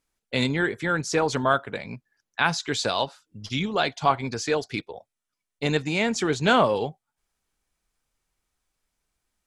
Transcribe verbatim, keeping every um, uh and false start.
And in your, if you're in sales or marketing, ask yourself, do you like talking to salespeople? And if the answer is no,